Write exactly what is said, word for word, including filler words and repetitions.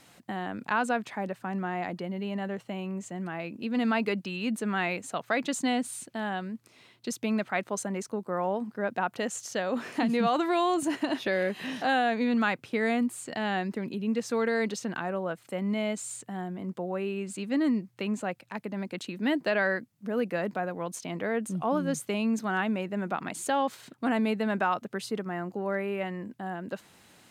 Um, as I've tried to find my identity in other things and my even in my good deeds and my self-righteousness, um, just being the prideful Sunday school girl, grew up Baptist, so I knew all the rules. Sure. um, even my appearance um, through an eating disorder, just an idol of thinness um, in boys, even in things like academic achievement that are really good by the world standards. Mm-hmm. All of those things, when I made them about myself, when I made them about the pursuit of my own glory and um, the